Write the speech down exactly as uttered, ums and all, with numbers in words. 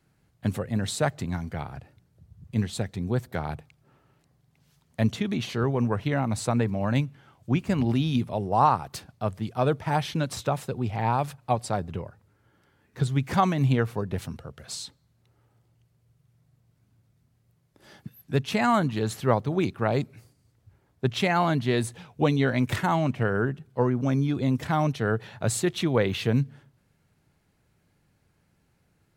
and for intersecting on God, intersecting with God. And to be sure, when we're here on a Sunday morning, we can leave a lot of the other passionate stuff that we have outside the door because we come in here for a different purpose. The challenge is throughout the week, right? The challenge is when you're encountered or when you encounter a situation